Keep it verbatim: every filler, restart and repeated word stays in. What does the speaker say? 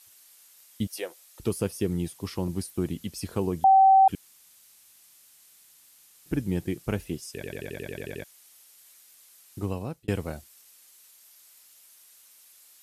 И тем, кто совсем не искушен в истории и психологии предметы профессия. Глава первая.